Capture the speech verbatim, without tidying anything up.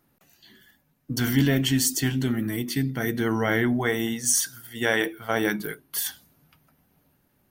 The village is still dominated by the railway's viaduct.